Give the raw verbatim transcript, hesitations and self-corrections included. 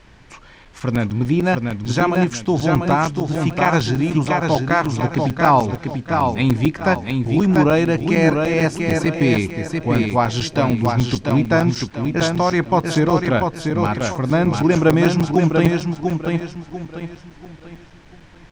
Fernando Medina já manifestou vontade de ficar a gerir os autocarros da capital. Em Invicta, Rui Moreira quer a S T C P. Quanto à gestão dos metropolitanos, a história pode ser outra. Marcos Fernandes lembra mesmo como tem